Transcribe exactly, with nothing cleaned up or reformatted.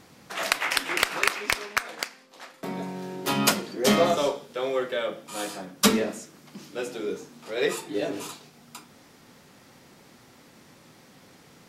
So, don't work out nighttime. Yes. Let's do this. Ready? Yeah.